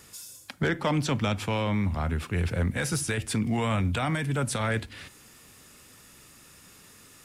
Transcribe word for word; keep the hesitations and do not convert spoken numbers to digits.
Willkommen zur Plattform Radio Free F M. Es ist sechzehn Uhr und damit wieder Zeit